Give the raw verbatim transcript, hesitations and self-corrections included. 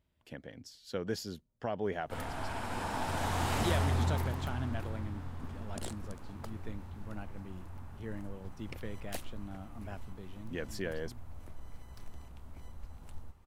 campaigns. So this is probably happening. Yeah, we just talked about China meddling in elections. Like, do you think we're not going to be hearing a little deep fake action uh, on behalf of Beijing? Yeah, the C I A is